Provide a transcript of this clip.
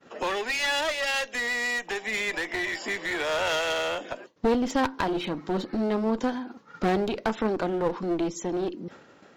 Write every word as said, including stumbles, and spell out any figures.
Weellisaa Alii Shabboos namoota baandii afran qalloo hundeessanii